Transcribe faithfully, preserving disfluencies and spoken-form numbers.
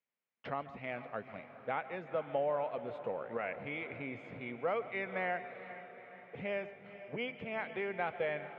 Trump's hands are clean. That is the moral of the story. Right. He he's he wrote in there his we can't do nothing.